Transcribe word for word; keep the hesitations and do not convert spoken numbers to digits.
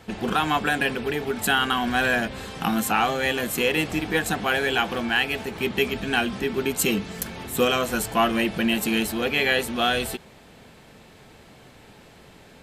குர்ரா மாப்பிள்ளைன்னு ரெண்டு பிடி பிடிச்சான். ஆனால் அவன் மேலே அவன் சாகவே இல்லை. சரி திருப்பி அடிச்சா படவே இல்லை. அப்புறம் மேகத்தை கிட்ட கிட்டுன்னு அழுத்தி பிடிச்சி சோலோ வர்சஸ் ஸ்குவாட் வைப் பண்ணியாச்சு கைஸ். ஓகே கைஸ், பாய்.